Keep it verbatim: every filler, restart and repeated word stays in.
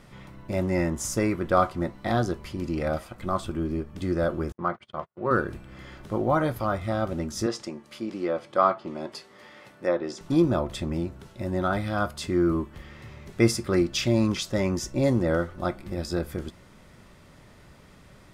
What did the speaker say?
and then save a document as a P D F. I can also do, do that with Microsoft Word. But what if I have an existing P D F document that is emailed to me, and then I have to basically change things in there, like as if it was